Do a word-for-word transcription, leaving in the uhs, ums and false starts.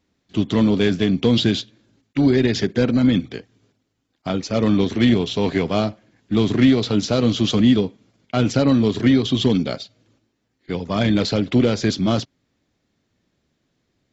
Tu trono desde entonces, tú eres eternamente. Alzaron los ríos, oh Jehová, los ríos alzaron su sonido, alzaron los ríos sus ondas. Jehová en las alturas es más